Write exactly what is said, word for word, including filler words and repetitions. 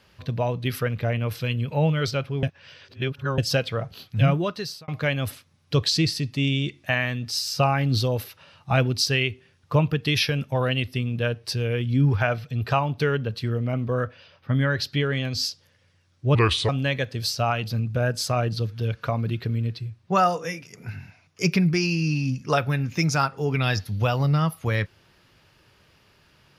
about different kind of uh, new owners that we will, et cetera. Mm-hmm. Uh, what is some kind of toxicity and signs of, I would say, competition or anything that uh, you have encountered that you remember from your experience? What There's are some negative sides and bad sides of the comedy community? Well, it, it can be like when things aren't organized well enough, where